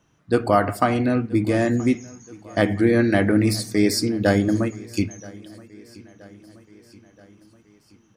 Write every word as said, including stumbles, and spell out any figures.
The quarterfinal began with Adrian Adonis facing Dynamite Kid.